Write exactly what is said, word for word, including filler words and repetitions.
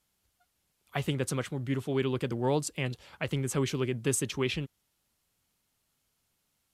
I think that's a much more beautiful way to look at the world, and I think that's how we should look at this situation.